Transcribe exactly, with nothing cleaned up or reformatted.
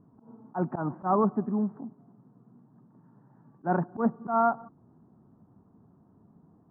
alcanzado este triunfo? La respuesta